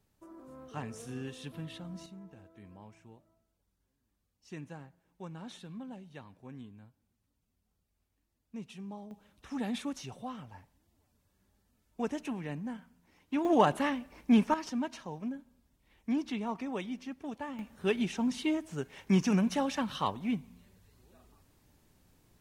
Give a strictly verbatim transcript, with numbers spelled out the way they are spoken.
汉斯十分伤心地对猫说：现在我拿什么来养活你呢？那只猫突然说起话来：我的主人呐，有我在，你发什么愁呢？你只要给我一只布袋和一双靴子，你就能交上好运。